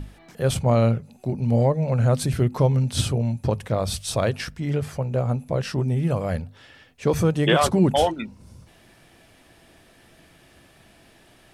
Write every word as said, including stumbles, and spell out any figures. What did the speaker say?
Erstmal guten Morgen und herzlich willkommen zum Podcast Zeitspiel von der Handballschule Niederrhein. Ich hoffe, dir geht's ja, gut. Guten Morgen.